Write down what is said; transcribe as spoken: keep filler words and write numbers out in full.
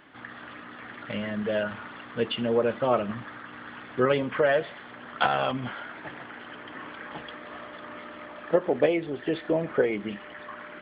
and uh, let you know what I thought of them. Really impressed. Um, Purple Bays was just going crazy.